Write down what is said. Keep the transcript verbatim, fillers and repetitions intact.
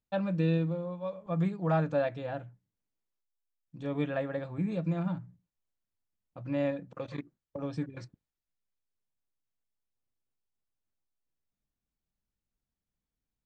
यार मैं दे वो- वो- अभी उड़ा देता जाके यार। जो भी लड़ाई वड़ाई हुई थी अपने वहाँ, अपने पड़ोसी पड़ोसी देश।